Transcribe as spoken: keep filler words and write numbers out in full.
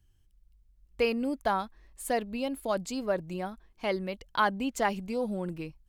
ਤੈਨੂੰ ਤਾਂ ਸਰਬੀਅਨ ਫੌਜੀ ਵਰਦੀਆਂ, ਹੈਲਮਟ ਆਦਿ ਚਾਹੀਦਿਓ ਹੋਣਗੇ.